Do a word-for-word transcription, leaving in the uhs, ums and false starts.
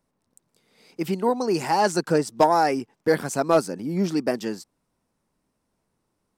If he normally has the kos by Birchas Hamazon, he usually benches